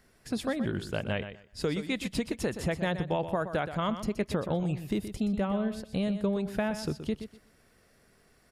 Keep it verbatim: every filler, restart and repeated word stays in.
Texas Rangers that night. So you can get your tickets at tech nine to ballpark dot com. Tickets are only fifteen dollars and going fast, so get